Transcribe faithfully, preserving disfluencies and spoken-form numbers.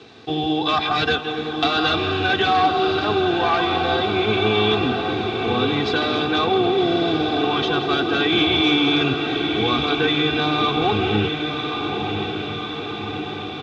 أحد ألم نجعل له عينين ولسانا وشفتين وهديناه